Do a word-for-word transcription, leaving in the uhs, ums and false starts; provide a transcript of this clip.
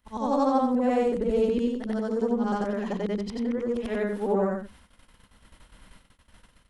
All along the way, the baby and the little mother had been tenderly cared for.